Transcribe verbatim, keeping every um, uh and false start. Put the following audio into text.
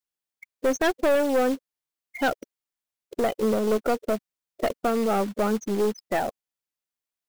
Does everyone help like in the local platform while bonds use fell?